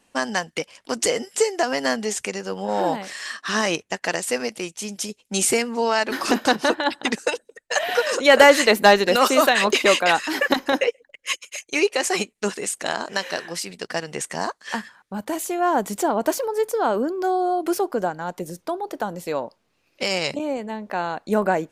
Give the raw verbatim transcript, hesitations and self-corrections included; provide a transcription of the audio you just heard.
まんなんて、もう全然ダメなんですけれども、はい。はい。だからせめていちにちにせんぼ歩こうと思ってるいや、大事です、大事です。の、小さい目標から。ゆいかさんどうですか？なんかご趣味とかあるんですか？あ、私は、実は、私も実は運動不足だなってずっと思ってたんですよ。ええ、で、なんか、ヨガ行っ